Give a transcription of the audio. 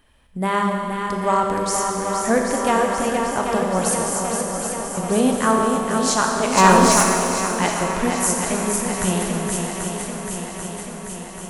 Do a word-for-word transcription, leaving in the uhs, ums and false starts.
Now the robbers heard the galloping of the horses, and ran out and shot their arrows at the prince and his companions.